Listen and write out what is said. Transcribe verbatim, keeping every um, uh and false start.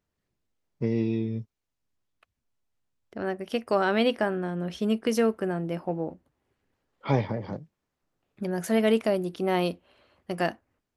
えー、でもなんか結構アメリカンなあの皮肉ジョークなんで、ほぼ。はいはいはい。でもなんかそれが理解できない、なんか